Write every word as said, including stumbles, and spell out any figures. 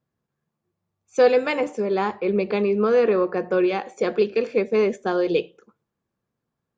Sólo en Venezuela el mecanismo de revocatoria se aplica al jefe de Estado electo.